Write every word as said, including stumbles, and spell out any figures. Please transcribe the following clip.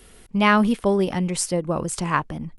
Now he fully understood what was to happen.